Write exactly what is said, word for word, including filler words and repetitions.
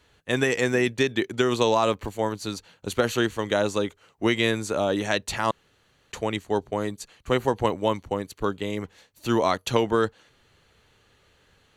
And they and they did. Do, there was a lot of performances, especially from guys like Wiggins. Uh, you had Towns, twenty-four points, twenty-four point one points per game through October.